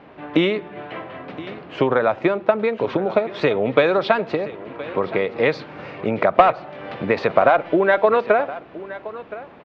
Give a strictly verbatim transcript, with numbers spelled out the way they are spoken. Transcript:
y su relación también con su mujer, según Pedro Sánchez, porque es incapaz de separar una con otra,